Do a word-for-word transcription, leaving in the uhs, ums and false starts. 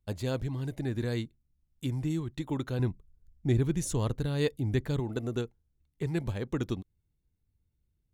രാജ്യാഭിമാനത്തിനെതിരായി ഇന്ത്യയെ ഒറ്റിക്കൊടുക്കാനും നിരവധി സ്വാർത്ഥരായ ഇന്ത്യക്കാർ ഉണ്ടെന്നത് എന്നെ ഭയപ്പെടുത്തുന്നു.